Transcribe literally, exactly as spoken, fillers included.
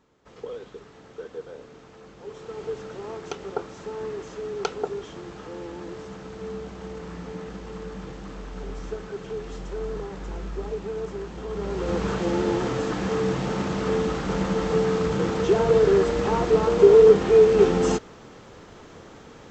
Pleasant, recommend. Post office clocks put up signs saying position closed. And secretaries turn off typewriters and put on their coats. The janitors padlock their gates.